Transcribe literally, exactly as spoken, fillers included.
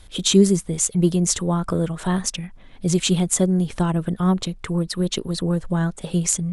She chooses this and begins to walk a little faster, as if she had suddenly thought of an object towards which it was worthwhile to hasten.